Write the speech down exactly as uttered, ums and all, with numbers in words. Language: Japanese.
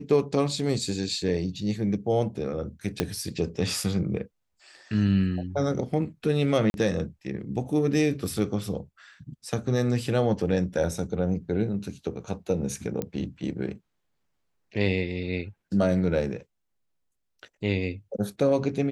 と楽しみにしてして、いち、にふんでポーンって決着ついちゃったりするんで、うん。なかなか本当にまあ見たいなっていう。僕で言うと、それこそ、昨年の平本蓮太朝倉未来の時とか買ったんですけど、ピーピーブイ。ええいちまん円ぐらいで。ええ蓋を開けてみ